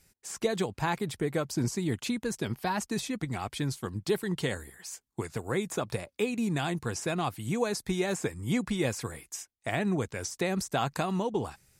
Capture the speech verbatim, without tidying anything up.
Schedule package pickups and see your cheapest and fastest shipping options from different carriers. With rates up to eighty-nine percent off U S P S and U P S rates. And with the Stamps dot com mobile app.